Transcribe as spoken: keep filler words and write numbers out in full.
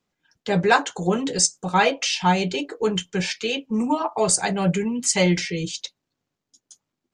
Der Blattgrund ist breitscheidig und besteht nur aus einer dünnen Zellschicht.